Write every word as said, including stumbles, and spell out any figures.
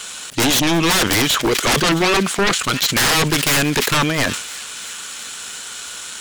These new levies, with other law enforcement, now began to come in.